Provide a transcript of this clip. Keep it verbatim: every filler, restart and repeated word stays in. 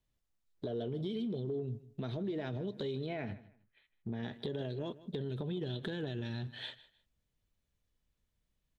là là nó dí ý mù luôn, mà không đi làm không có tiền nha. Mà cho nên là có cho nên là có mấy đợt á là là